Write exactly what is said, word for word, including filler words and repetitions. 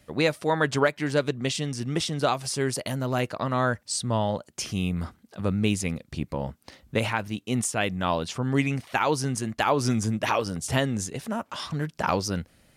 We have former directors of admissions, admissions officers, and the like on our small team of amazing people. They have the inside knowledge from reading thousands and thousands and thousands, tens, if not one hundred thousand